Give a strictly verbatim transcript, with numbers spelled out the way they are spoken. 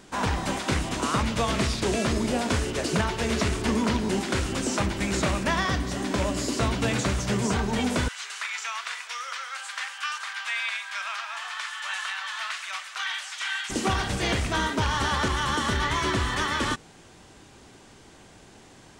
I'm gonna show you there's nothing to prove. Something so natural, something so true. These are the words that I think of whenever your questions crosses my mind.